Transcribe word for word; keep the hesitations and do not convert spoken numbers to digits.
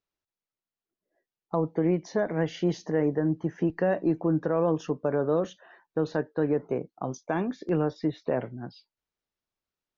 Autoritza, registra, identifica i controla els operadors del sector lleter, els tancs i les cisternes.